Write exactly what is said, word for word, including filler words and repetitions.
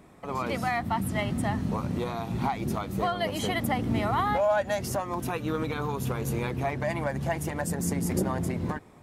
Otherwise, she didn't wear a fascinator. What? Yeah, hatty type thing. Well, look, you should have taken me, all right? All right, next time we'll take you when we go horse racing, OK? But anyway, the K T M S M C six ninety...